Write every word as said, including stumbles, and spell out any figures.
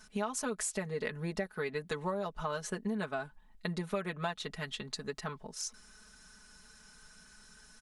He also extended and redecorated the royal palace at Nineveh and devoted much attention to the temples.